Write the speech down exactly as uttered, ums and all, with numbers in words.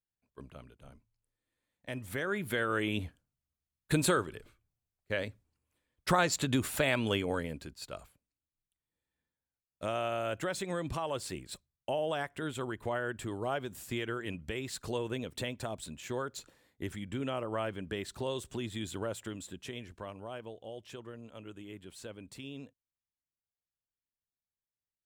from time to time. And very, very conservative, okay? Tries to do family-oriented stuff. Uh, dressing room policies. All actors are required to arrive at the theater in base clothing of tank tops and shorts. If you do not arrive in base clothes, please use the restrooms to change upon arrival. All children under the age of seventeen